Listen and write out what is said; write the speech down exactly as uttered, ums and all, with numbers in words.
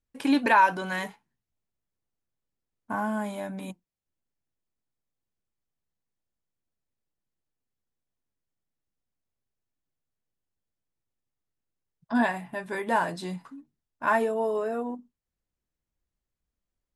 equilibrado, né? Ai, amiga. É, é verdade. Ai, eu, eu